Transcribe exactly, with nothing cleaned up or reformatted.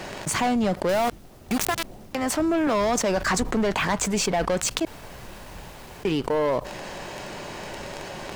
사연이었고요. 육삼에는 선물로 저희가 가족분들 다 같이 드시라고 치킨 드리고